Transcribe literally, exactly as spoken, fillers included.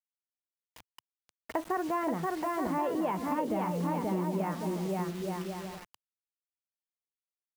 Ƙasar Ghana ta iyaka da Najeriya.